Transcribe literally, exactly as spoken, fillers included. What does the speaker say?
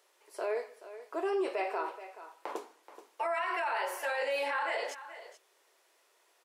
So, good on you, Becca. Alright guys, so there you have it.